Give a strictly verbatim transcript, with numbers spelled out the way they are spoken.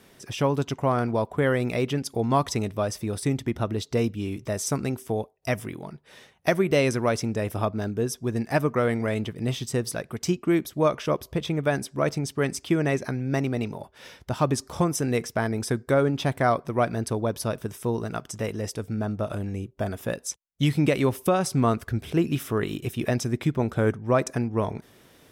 A shoulder to cry on while querying agents or marketing advice for your soon-to-be-published debut, there's something for everyone. Every day is a writing day for Hub members, with an ever-growing range of initiatives like critique groups, workshops, pitching events, writing sprints, Q and A's, and many, many more. The Hub is constantly expanding, so go and check out the Write Mentor website for the full and up-to-date list of member-only benefits. You can get your first month completely free if you enter the coupon code Right and Wrong.